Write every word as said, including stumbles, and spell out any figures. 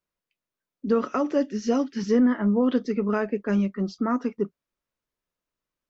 Door altijd dezelfde zinnen en woorden te gebruiken kan je kunstmatig de